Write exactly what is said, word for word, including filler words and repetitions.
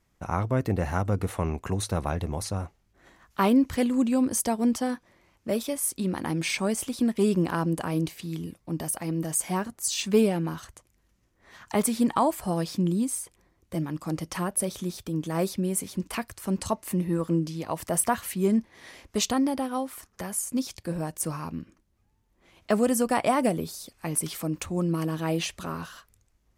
Arbeit in der Herberge von Kloster Valdemossa? Ein Präludium ist darunter, welches ihm an einem scheußlichen Regenabend einfiel und das einem das Herz schwer macht. Als ich ihn aufhorchen ließ, denn man konnte tatsächlich den gleichmäßigen Takt von Tropfen hören, die auf das Dach fielen, bestand er darauf, das nicht gehört zu haben. Er wurde sogar ärgerlich, als ich von Tonmalerei sprach.